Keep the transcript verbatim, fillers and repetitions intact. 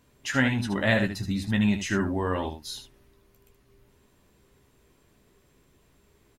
trains were added to these miniature worlds.